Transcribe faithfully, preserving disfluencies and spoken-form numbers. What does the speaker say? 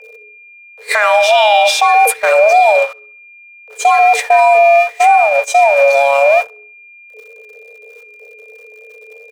海日生残夜，江春入旧年。